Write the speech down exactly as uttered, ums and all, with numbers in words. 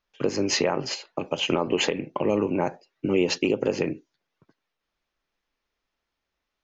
Presencials, el personal docent o l'alumnat no hi estiga present.